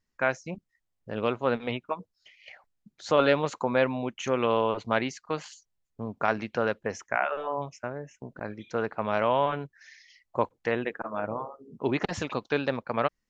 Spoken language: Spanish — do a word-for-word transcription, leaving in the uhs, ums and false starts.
casi, del Golfo de México. Solemos comer mucho los mariscos, un caldito de pescado, ¿sabes? Un caldito de camarón, cóctel de camarón. ¿Ubicas el cóctel de camarón?